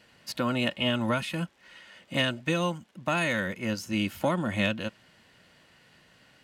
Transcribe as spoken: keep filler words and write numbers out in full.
Estonia and Russia. And Bill Beyer is the former head of